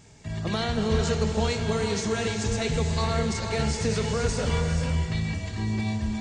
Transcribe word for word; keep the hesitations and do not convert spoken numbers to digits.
A man who is at the point where he is ready to take up arms against his oppressor.